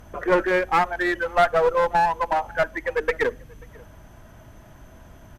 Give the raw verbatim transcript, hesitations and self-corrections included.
വാക്കുകൾക്ക് ആ നിലയിലുള്ള ഗൗരവമോ ഒന്നും കൽപ്പിക്കുന്നില്ലെങ്കിലും